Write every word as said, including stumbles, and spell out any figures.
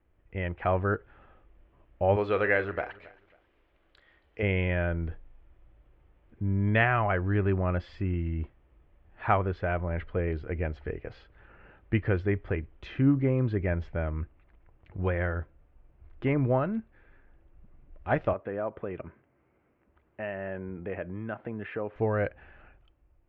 and Calvert, all those other guys are back. And now I really want to see how this Avalanche plays against Vegas, because they played two games against them where game one, I thought they outplayed them, and they had nothing to show for it.